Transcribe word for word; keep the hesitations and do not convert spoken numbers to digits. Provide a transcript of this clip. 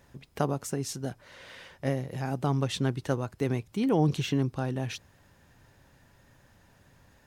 Bir tabak sayısı da e, adam başına bir tabak demek değil, on kişinin paylaştığı.